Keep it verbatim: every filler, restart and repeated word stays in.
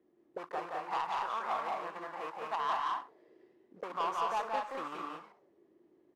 They've got compassionate, okay, they're going to pay for that. They've also got good feed.